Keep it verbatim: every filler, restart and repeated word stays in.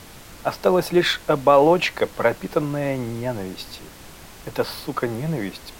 Осталась лишь оболочка, пропитанная ненавистью. Эта сука ненависть